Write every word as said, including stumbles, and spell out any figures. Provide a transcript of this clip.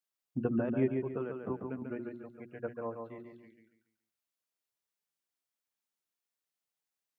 The Marriott Hotel at Brooklyn Bridge is located across J Street.